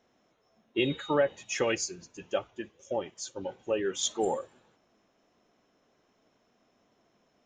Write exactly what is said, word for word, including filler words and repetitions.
Incorrect choices deducted points from a player's score.